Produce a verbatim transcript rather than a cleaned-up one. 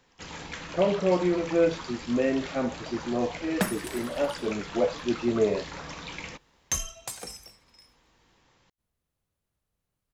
Concord University's main campus is located in Athens, West Virginia.